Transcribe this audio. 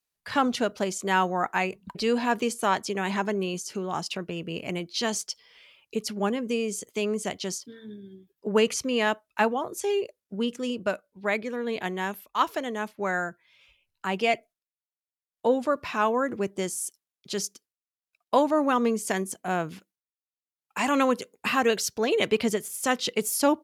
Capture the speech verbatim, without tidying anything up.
come to a place now where I do have these thoughts. You know, I have a niece who lost her baby, and it just, it's one of these things that just mm. wakes me up. I won't say weekly, but regularly enough, often enough where I get overpowered with this just overwhelming sense of, I don't know what to, how to explain it, because it's such, it's so